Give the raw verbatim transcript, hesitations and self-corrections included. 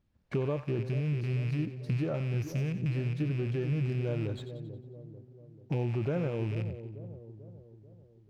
Coğrafyacının cinci, cici annesinin cırcır böceğini dinlerler. Oldu deme oldu.